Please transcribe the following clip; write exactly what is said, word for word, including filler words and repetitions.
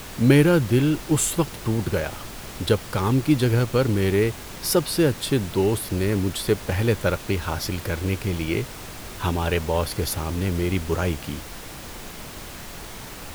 मेरा दिल उस वक्त टूट गया जब काम की जगह पर मेरे सबसे अच्छे दोस्त ने मुझसे पहले तरक्की हासिल करने के लिए हमारे बॉस के सामने मेरी बुराई की।